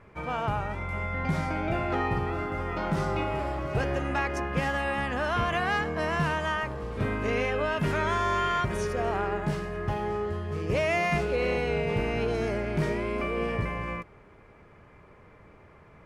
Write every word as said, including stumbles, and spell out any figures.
Put them back together and hold her like they were from the start. Yeah, yeah, yeah.